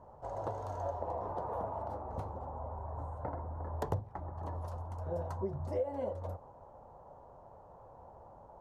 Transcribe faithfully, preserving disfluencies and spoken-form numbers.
We did it!